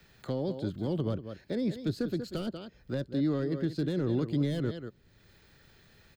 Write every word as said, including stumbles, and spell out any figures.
calls as well about any specific stock that you are interested in or looking at or